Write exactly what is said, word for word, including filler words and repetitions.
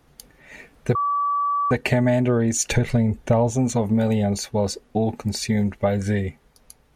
The commanderies totaling thousands of millions was all consumed by Z.